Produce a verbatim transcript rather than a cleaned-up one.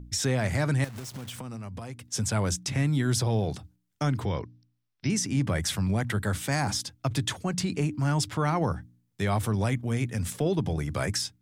say I haven't had this much fun on a bike since I was ten years old, unquote. These e-bikes from Lectric are fast, up to twenty-eight miles per hour. They offer lightweight and foldable e-bikes,